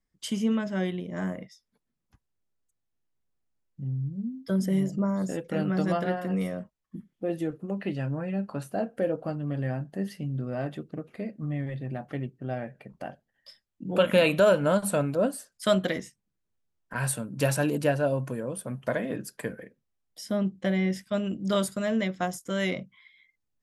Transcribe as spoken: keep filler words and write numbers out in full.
muchísimas habilidades. Mm, Entonces es no sé, más, de es pronto más más, entretenido. pues yo como que ya me voy a ir a acostar, pero cuando me levante, sin duda, yo creo que me veré la película a ver qué tal. Porque Bueno, hay dos, ¿no? ¿Son dos? son tres. Ah, son, ya salí, ya salió, son tres, que Son tres con dos con el nefasto de